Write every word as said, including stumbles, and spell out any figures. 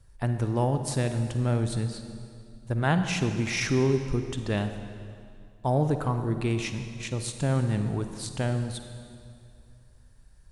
And the Lord said unto Moses, The man shall be surely put to death. All the congregation shall stone him with stones.